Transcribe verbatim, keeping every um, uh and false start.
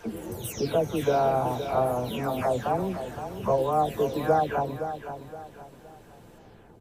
Kita sudah uh, menyampaikan bahwa P tiga akan